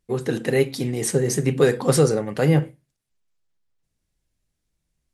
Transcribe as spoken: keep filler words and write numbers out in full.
gusta el trekking y eso, ese tipo de cosas de la montaña.